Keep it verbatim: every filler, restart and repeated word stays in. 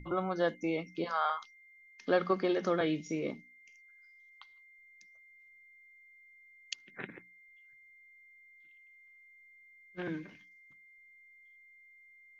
Problem हो जाती है कि हाँ, लड़कों के लिए थोड़ा इजी है। हम्म।